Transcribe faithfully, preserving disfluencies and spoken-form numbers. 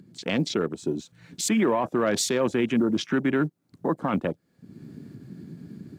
and services, see your authorized sales agent or distributor, or contact